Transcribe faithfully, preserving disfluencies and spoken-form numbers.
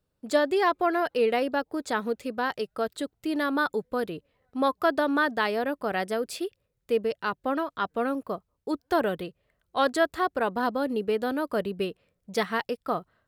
ଯଦି ଆପଣ ଏଡ଼ାଇବାକୁ ଚାହୁଁଥିବା ଏକ ଚୁକ୍ତିନାମା ଉପରେ ମକଦ୍ଦମା ଦାୟର କରାଯାଉଛି, ତେବେ ଆପଣ ଆପଣଙ୍କ ଉତ୍ତରରେ ଅଯଥା ପ୍ରଭାବ ନିବେଦନ କରିବେ, ଯାହା ଏକ